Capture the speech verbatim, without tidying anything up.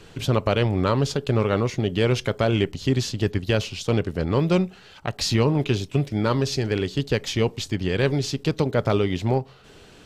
να παρέμβουν άμεσα και να οργανώσουν εγκαίρως κατάλληλη επιχείρηση για τη διάσωση των επιβαινόντων, αξιώνουν και ζητούν την άμεση, ενδελεχή και αξιόπιστη διερεύνηση και τον καταλογισμό